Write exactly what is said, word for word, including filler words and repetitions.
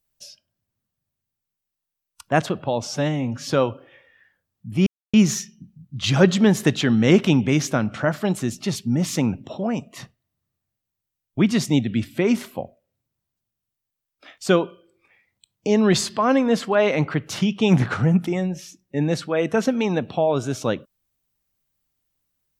That's what Paul's saying. So these judgments that you're making based on preference is just missing the point. We just need to be faithful. So in responding this way and critiquing the Corinthians in this way, it doesn't mean that Paul is this like